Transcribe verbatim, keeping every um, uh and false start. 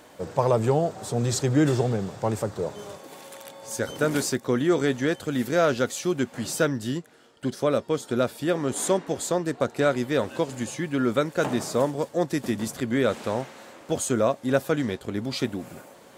Par l'avion sont distribués le jour même par les facteurs. Certains de ces colis auraient dû être livrés à Ajaccio depuis samedi. Toutefois, la Poste l'affirme, cent pour cent des paquets arrivés en Corse du Sud le vingt-quatre décembre ont été distribués à temps. Pour cela, il a fallu mettre les bouchées doubles.